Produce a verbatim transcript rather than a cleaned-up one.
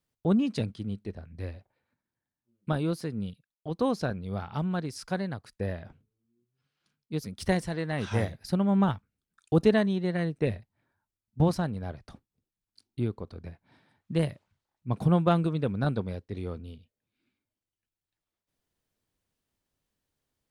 お兄ちゃん気に入ってたんで、まあ、要するに、お父さんにはあんまり好かれなくて、要するに期待されないで、はい。そのままお寺に入れられて、坊さんになれということで。で、まあ、この番組でも何度もやってるように